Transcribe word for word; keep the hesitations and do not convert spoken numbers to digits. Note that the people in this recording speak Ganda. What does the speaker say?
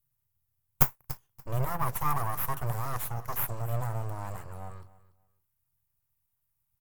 Nina abakyala baffe tunaye asooka simulimu lunaana n'omu.